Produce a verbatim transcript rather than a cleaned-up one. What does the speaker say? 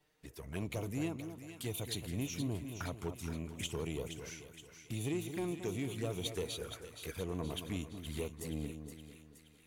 τον εν καρδία και θα ξεκινήσουμε από την ιστορία τους. Ιδρύθηκαν το δύο χιλιάδες τέσσερα και θέλω να μας πει για την